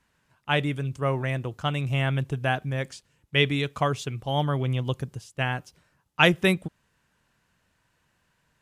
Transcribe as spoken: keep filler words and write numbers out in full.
I'd even throw Randall Cunningham into that mix, maybe a Carson Palmer when you look at the stats. I think